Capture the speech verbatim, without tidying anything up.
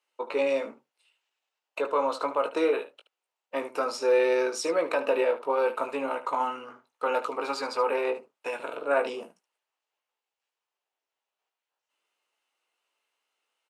o que, que podemos compartir. Entonces, sí, me encantaría poder continuar con, con la conversación sobre Terraria.